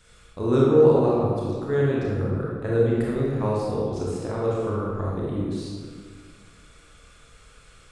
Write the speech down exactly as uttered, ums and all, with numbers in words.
A liberal allowance was granted to her, and the becoming household was established for her private use.